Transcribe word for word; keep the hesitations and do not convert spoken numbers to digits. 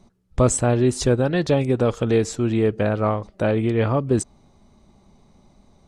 با سرریز شدن جنگ داخلی سوریه به عراق درگیریها به